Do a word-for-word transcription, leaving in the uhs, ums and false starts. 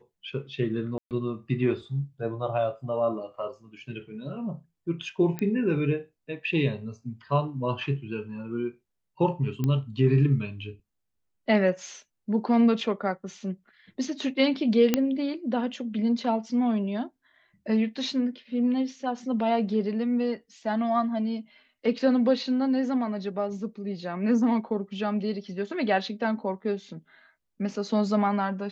şeylerin olduğunu biliyorsun ve bunlar hayatında varlar tarzında düşünerek oynuyorlar ama yurt dışı korku filmleri de böyle hep şey yani nasıl diyeyim, kan, vahşet üzerine yani böyle korkmuyorsun. Bunlar gerilim bence. Evet. Bu konuda çok haklısın. Mesela Türklerinki gerilim değil, daha çok bilinçaltına oynuyor. E, yurt dışındaki filmler ise aslında bayağı gerilim ve sen o an hani ekranın başında ne zaman acaba zıplayacağım, ne zaman korkacağım diyerek izliyorsun ve gerçekten korkuyorsun. Mesela son zamanlarda